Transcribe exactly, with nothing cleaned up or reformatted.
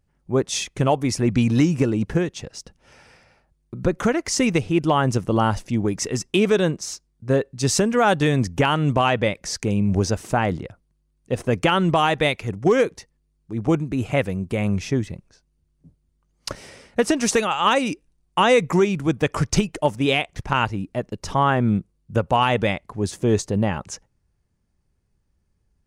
which can obviously be legally purchased. But critics see the headlines of the last few weeks as evidence that Jacinda Ardern's gun buyback scheme was a failure. If the gun buyback had worked, we wouldn't be having gang shootings. It's interesting. I I agreed with the critique of the ACT Party at the time the buyback was first announced.